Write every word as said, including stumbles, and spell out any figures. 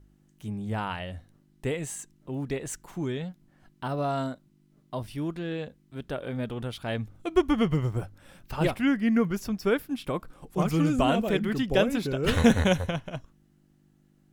Genial. Der ist, oh, der ist cool, aber auf Jodel wird da irgendwer drunter schreiben, Fahrstühle ja. gehen nur bis zum zwölften Stock und so eine Bahn fährt durch die ganze Stadt.